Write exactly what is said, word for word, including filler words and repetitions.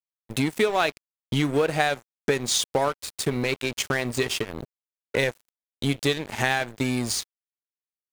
Do you feel like you would have been sparked to make a transition if you didn't have these